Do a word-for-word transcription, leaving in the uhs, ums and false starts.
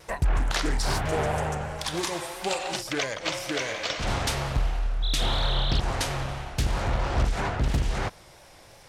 Where the fuck is that? Is that?